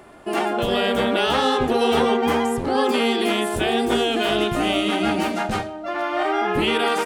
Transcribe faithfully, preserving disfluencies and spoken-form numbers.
Len nám Boh splnili sen veľký.